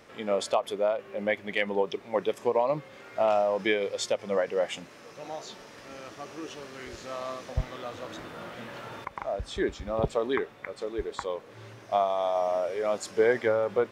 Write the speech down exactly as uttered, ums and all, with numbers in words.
you know, stop to that and making the game a little more difficult on them uh, will be a, a step in the right direction. Thomas, uh, how crucial is uh, uh, it's huge. You know, that's our leader. That's our leader. So, uh, you know, it's big, uh, but